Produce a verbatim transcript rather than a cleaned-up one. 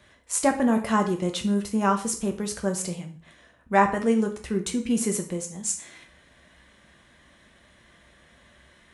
Stepan Arkadyevitch moved the office papers close to him, rapidly looked through two pieces of business,